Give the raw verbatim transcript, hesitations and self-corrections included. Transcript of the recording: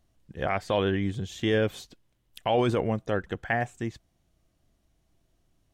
I saw they're using shifts, always at one-third capacity.